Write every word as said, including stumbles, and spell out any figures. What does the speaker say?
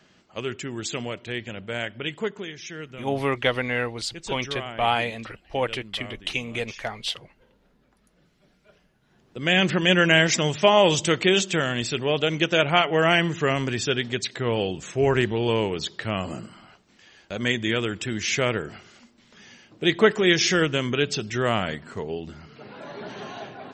Other two were somewhat taken aback, but he quickly assured them. The over-governor was appointed by and reported to the king and council. The man from International Falls took his turn. He said, well, it doesn't get that hot where I'm from, but he said it gets cold. Forty below is common. That made the other two shudder. But he quickly assured them, but it's a dry cold.